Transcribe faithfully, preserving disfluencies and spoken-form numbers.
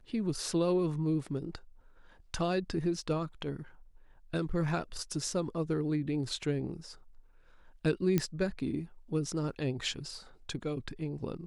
He was slow of movement, tied to his doctor, and perhaps to some other leading strings. At least Becky was not anxious to go to England.